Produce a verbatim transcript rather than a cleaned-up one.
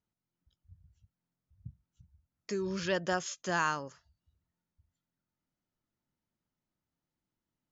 ты уже достал